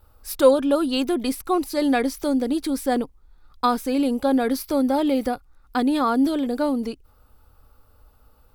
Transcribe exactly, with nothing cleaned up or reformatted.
స్టోర్లో ఏదో discount sale నడుస్తోందని చూశాను. ఆ సేల్ ఇంకా నడుస్తోందా లేదా అని ఆందోళనగా ఉంది.